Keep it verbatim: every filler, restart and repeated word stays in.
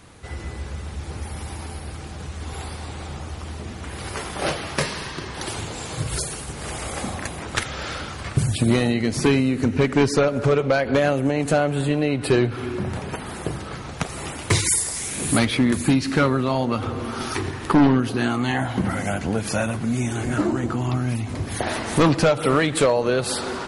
Again, you can see you can pick this up and put it back down as many times as you need to. Make sure your piece covers all the corners down there. I got to lift that up again. I got a wrinkle already. A little tough to reach all this.